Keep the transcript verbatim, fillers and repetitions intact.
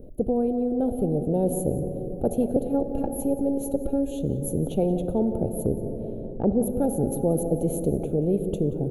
The boy knew nothing of nursing, but he could help Patsy administer potions and change compresses, and his presence was a distinct relief to her.